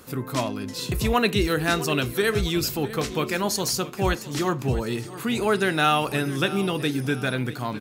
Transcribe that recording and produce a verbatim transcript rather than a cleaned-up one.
through college. If you want to get your hands on a very useful cookbook and also support your boy, pre-order now and let me know that you did that in the comments.